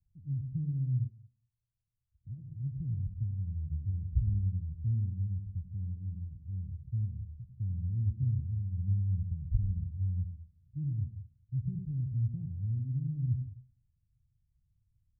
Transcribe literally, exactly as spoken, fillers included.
until I, I get outside of it a good twenty to thirty minutes before I even got ready to play. So it was sort of on my mind at that point. And, you know, you think that like that, right? You don't have any